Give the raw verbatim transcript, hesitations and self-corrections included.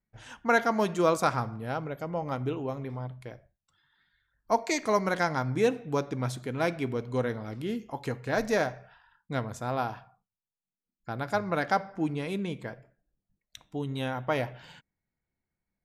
Mereka mau jual sahamnya, mereka mau ngambil uang di market. Oke, kalau mereka ngambil buat dimasukin lagi, buat goreng lagi, oke-oke aja. Nggak masalah. Karena kan mereka punya ini kan. Punya apa ya?